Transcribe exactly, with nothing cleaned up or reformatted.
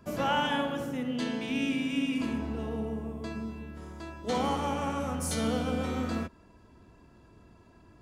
Fire within me, Lord, once again.